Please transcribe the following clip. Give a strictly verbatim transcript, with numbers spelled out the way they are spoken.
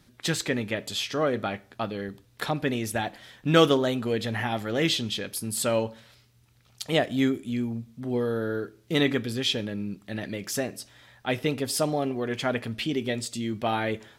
just going to get destroyed by other companies that know the language and have relationships. And so, yeah, you you were in a good position, and, and it makes sense. I think if someone were to try to compete against you by